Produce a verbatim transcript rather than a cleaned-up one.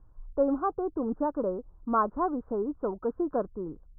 तेव्हा ते तुमच्याकडे माझ्याविषयी चौकशी करतील.